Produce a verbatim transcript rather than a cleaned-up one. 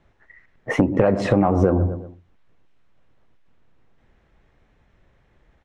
assim, tradicionalzão.